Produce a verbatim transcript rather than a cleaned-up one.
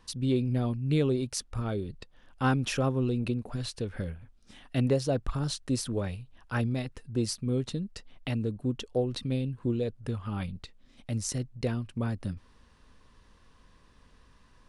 being now nearly expired, I am traveling in quest of her. And as I passed this way, I met this merchant and the good old man who led the hind, and sat down by them.